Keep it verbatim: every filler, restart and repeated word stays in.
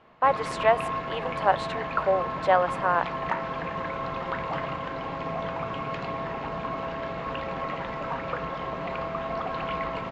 My distress even touched her cold, jealous heart.